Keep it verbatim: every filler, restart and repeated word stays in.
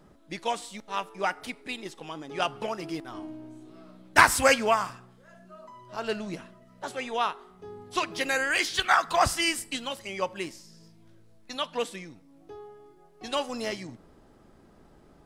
Because you have you are keeping his commandment. You are born again now. That's where you are. Hallelujah. That's where you are. So generational curses is not in your place. It's not close to you. It's not even near you.